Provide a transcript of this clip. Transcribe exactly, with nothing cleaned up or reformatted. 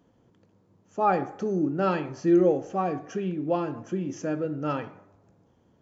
five two nine zero five three one three seven nine